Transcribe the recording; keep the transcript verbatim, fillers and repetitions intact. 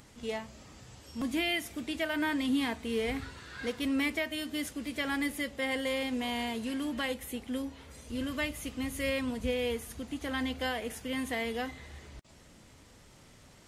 किया। मुझे स्कूटी चलाना नहीं आती है, लेकिन मैं चाहती हूँ कि स्कूटी चलाने से पहले मैं यूलू बाइक सीख लूँ। यूलू बाइक सीखने से मुझे स्कूटी चलाने का एक्सपीरियंस आएगा।